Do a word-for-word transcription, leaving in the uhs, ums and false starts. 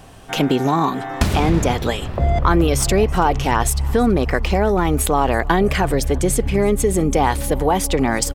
can be long and deadly. On the Astray podcast, filmmaker Caroline Slaughter uncovers the disappearances and deaths of Westerners